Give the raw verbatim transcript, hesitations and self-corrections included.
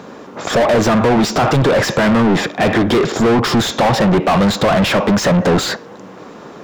For example, we're starting to experiment with aggregate flow through stores and department store and shopping centers.